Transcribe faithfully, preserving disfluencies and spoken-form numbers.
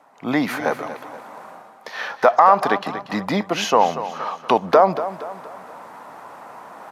Liefhebben. De aantrekking die die persoon tot dan